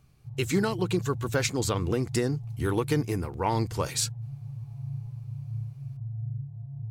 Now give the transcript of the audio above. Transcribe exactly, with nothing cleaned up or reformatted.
If you're not looking for professionals on LinkedIn, you're looking in the wrong place.